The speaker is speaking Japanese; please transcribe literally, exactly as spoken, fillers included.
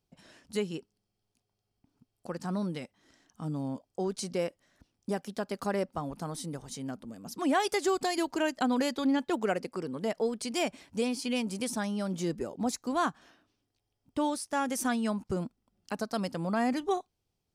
ぜひこれ頼んであのお家で焼きたてカレーパンを楽しんでほしいなと思います。もう焼いた状態で送られあの冷凍になって送られてくるので、お家で電子レンジで さんじゅうよんじゅうびょうもしくはトースターで さんじゅうよんぷん温めてもらえれば